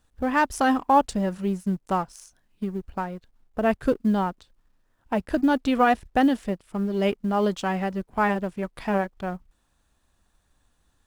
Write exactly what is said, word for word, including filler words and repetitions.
"Perhaps I ought to have reasoned thus," he replied, "but I could not. I could not derive benefit from the late knowledge I had acquired of your character."